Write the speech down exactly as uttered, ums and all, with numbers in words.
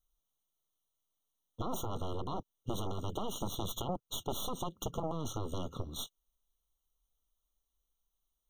Also available is a navigation system specific to commercial vehicles.